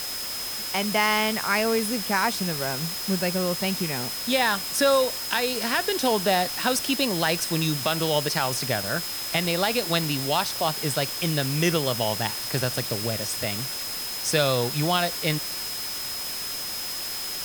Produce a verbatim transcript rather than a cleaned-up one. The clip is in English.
And then I always leave cash in the room with like a little thank you note. Yeah, so I have been told that housekeeping likes when you bundle all the towels together, and they like it when the washcloth is like in the middle of all that, because that's like the wettest thing. So you want it in